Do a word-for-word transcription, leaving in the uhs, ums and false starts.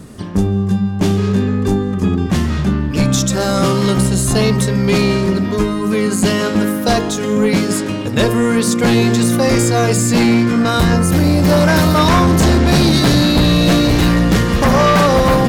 Each town looks the same to me, the movies and the factories, and every stranger's face I see reminds me that I long to be you. Oh,